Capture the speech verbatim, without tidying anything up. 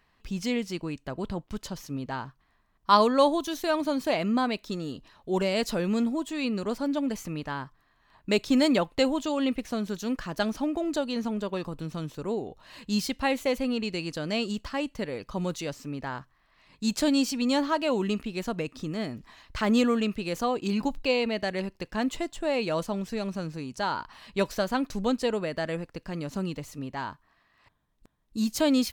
빚을 지고 있다고 덧붙였습니다. 아울러 호주 수영 선수 엠마 맥킨이 올해의 젊은 호주인으로 선정됐습니다. 맥킨은 역대 호주 올림픽 선수 중 가장 성공적인 성적을 거둔 선수로 이십팔 세 생일이 되기 전에 이 타이틀을 거머쥐었습니다. 이천이십이 년 하계 올림픽에서 맥킨은 단일 올림픽에서 일곱 개의 메달을 획득한 최초의 여성 수영 선수이자 역사상 두 번째로 메달을 획득한 여성이 됐습니다. 이천이십